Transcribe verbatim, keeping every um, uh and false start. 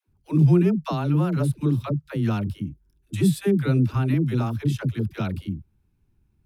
انہوں نے پالوا رسم الخط تیار کی، جس سے گرنتھا نے بالآخر شکل اختیار کی۔